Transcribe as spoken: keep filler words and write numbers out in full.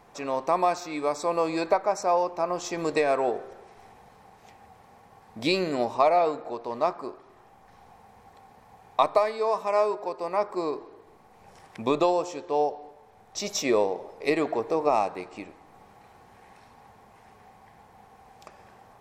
うちの魂はその豊かさを楽しむであろう。銀を払うことなく、値を払うことなく、葡萄酒と乳を得ることができる。